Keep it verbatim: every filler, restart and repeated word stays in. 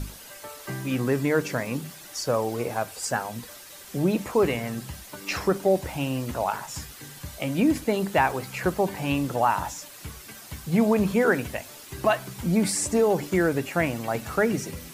We live near a train, so we have sound. We put in triple pane glass. And you think that with triple pane glass, you wouldn't hear anything, but you still hear the train like crazy.